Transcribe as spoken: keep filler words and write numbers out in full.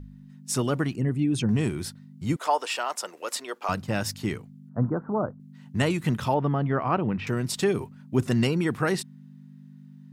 Celebrity interviews or news, you call the shots on what's in your podcast queue. And guess what? Now you can call them on your auto insurance too with the Name Your Price.